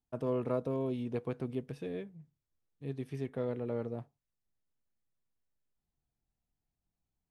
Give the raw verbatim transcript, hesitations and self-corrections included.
todo el rato y después toqué el P C, es difícil cagarla, la verdad.